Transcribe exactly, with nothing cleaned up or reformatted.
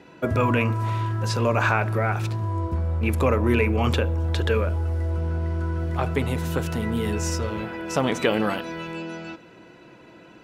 Building, it's a lot of hard graft. You've got to really want it to do it. I've been here for fifteen years, so something's going right.